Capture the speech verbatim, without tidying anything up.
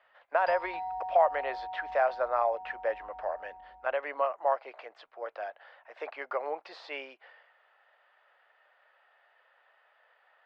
Not every apartment is a two thousand dollar two-bedroom apartment. Not every market can support that. I think you're going to see